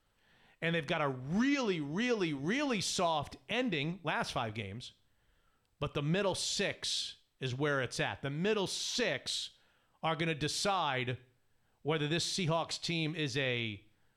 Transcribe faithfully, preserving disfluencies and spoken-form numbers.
And they've got a really, really, really soft ending, last five games. But the middle six is where it's at. The middle six are going to decide whether this Seahawks team is a